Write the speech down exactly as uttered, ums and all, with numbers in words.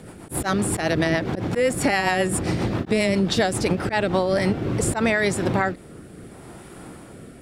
some sediment, but this has been just incredible in some areas of the park.